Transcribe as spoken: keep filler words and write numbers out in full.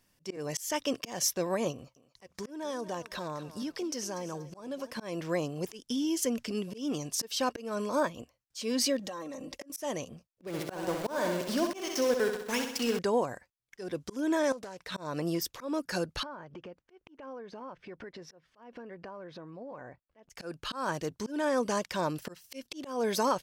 Do a second guess the ring. At Blue Nile dot com, you can design a one-of-a-kind ring with the ease and convenience of shopping online. Choose your diamond and setting. When you find the one, you'll get it delivered right to your door. Go to Blue Nile dot com and use promo code POD to get fifty dollars off your purchase of five hundred dollars or more. That's code POD at Blue Nile dot com for fifty dollars off